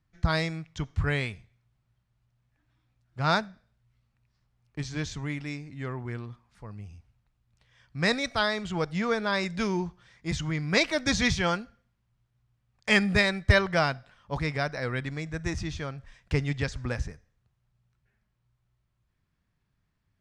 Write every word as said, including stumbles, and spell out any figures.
time to pray. God, is this really your will for me? Many times what you and I do is we make a decision and then tell God, okay, God, I already made the decision. Can you just bless it?